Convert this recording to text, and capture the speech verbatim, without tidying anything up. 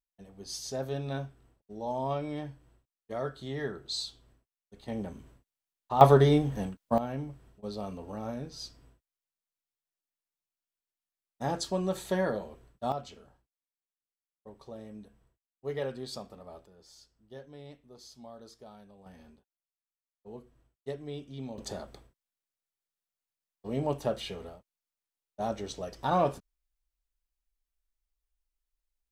And it was seven long, dark years for the kingdom. Poverty and crime was on the rise. That's when the Pharaoh, Dodger, proclaimed, we got to do something about this. Get me the smartest guy in the land. Get me Imhotep. So Imhotep showed up. Dodger's like, I don't know what to